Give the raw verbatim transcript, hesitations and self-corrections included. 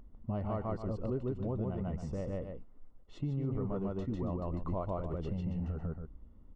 My heart was uplifted more than I can say. She knew her mother too well to be caught by the change in her.